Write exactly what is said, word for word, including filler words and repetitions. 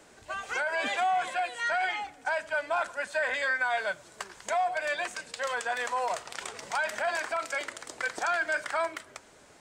There is no such thing as democracy here in Ireland. Nobody listens to us anymore. I'll tell you something, the time has come